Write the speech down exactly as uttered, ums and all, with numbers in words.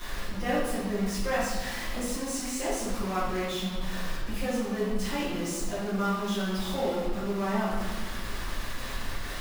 Doubts have been expressed as to the success of cooperation because of the tightness of the Mahajan's hold of the Raya.